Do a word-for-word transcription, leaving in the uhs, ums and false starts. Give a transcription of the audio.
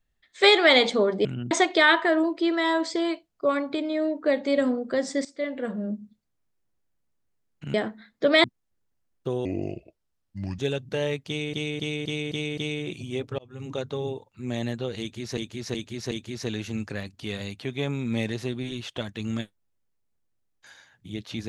फिर मैंने छोड़ दिया। हुँ। ऐसा क्या करूँ कि मैं उसे कंटिन्यू करती रहूँ, कंसिस्टेंट रहूँ? हुँ। या तो मैं तो मुझे लगता है कि ये प्रॉब्लम का तो मैंने तो एक ही सही की सही की सही की सॉल्यूशन क्रैक किया है, क्योंकि मेरे से भी स्टार्टिंग में ये चीज़ें